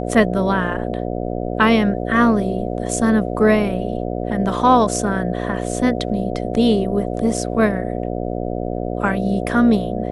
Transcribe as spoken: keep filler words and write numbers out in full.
said the lad. "I am Ali, the son of Gray, and the Hall Sun hath sent me to thee with this word. Are ye coming?"